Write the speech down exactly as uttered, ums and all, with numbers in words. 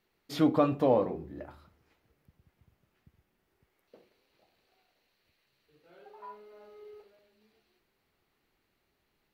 Цю контору, бляха.